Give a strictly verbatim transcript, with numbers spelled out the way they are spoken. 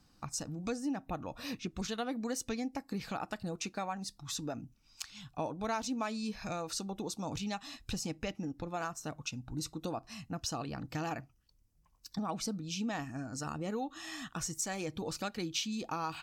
A C vůbec nenapadlo, že požadavek bude splněn tak rychle a tak neočekávaným způsobem. Odboráři mají v sobotu osmého října přesně pět minut po dvanácté o čem podiskutovat, napsal Jan Keller. No a už se blížíme závěru a sice je tu Oskar Krejčí a